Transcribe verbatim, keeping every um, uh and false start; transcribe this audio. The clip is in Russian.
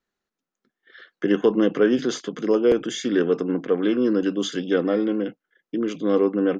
Переходное правительство прилагает усилия в этом направлении наряду с региональными и международными организациями.